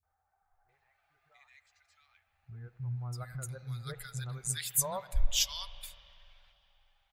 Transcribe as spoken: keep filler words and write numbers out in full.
So, jetzt nochmal Lacazette in sechzehn mit dem Job.